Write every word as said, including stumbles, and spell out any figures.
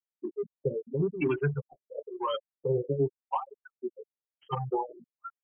So maybe it was in the book that they were, they were fighting with someone